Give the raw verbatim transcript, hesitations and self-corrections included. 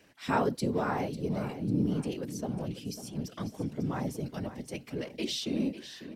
how do I, you know, mediate with someone who seems uncompromising on a particular issue?